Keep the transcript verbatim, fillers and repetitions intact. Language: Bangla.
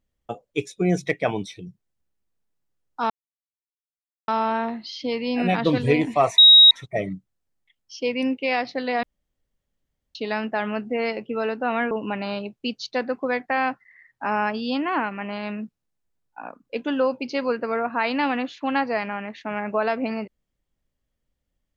এক্সপিরিয়েন্সটা কেমন ছিল? আহ সেদিন মানে একদম আসলে ভেরি ফার্স্ট টাইম। সেদিনকে আসলে আমি ছিলাম তার মধ্যে কি বলতো আমার মানে পিচটা তো খুব একটা আহ ইয়ে না মানে আহ, একটু লো পিচে বলতে পারো, হাই না, মানে শোনা যায় না, অনেক সময় গলা ভেঙে যায়।